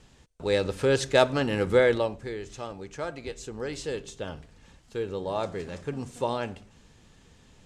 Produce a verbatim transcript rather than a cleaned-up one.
We are the first government in a very long period of time. We tried to get some research done through the library. They couldn't find